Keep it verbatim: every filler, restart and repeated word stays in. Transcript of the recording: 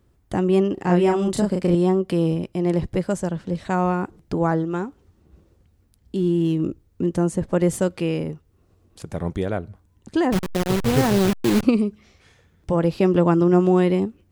También había muchos que creían que en el espejo se reflejaba tu alma. Y entonces por eso que... Se te rompía el alma. Claro, se te rompía el alma. Por ejemplo, cuando uno muere,